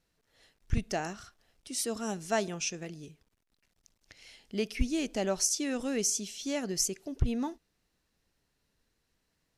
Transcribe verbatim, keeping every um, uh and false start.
Plus tard, tu seras un vaillant chevalier. » L'écuyer est alors si heureux et si fier de ces compliments